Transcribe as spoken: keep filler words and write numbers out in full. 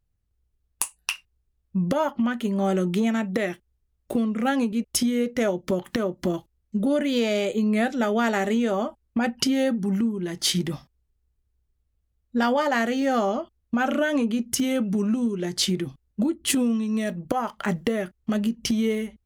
Bok ma kingolo gin adek kun rangigi tye te opok te opok gurye inget lawal aryo ma tye bulu lacido lawal aryo ma rangigi tye bulu lacido gucung inget bok adek ma gitye